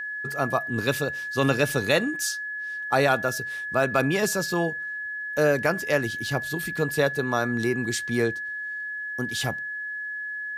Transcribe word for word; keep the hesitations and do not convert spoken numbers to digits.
einfach ein Refer- so eine Referenz. Ah ja, das, weil bei mir ist das so, äh, ganz ehrlich, ich habe so viele Konzerte in meinem Leben gespielt und ich habe